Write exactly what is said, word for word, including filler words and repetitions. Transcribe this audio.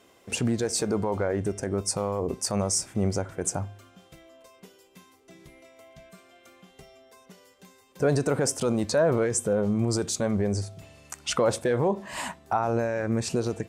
Przybliżać się do Boga i do tego, co, co nas w Nim zachwyca. To będzie trochę stronnicze, bo jestem muzycznym, więc szkoła śpiewu, ale myślę, że tak